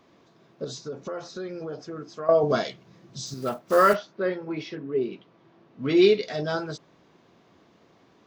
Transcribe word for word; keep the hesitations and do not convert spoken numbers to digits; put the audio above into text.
This is the first thing we're to throw away. This is the first thing we should read. Read and understand.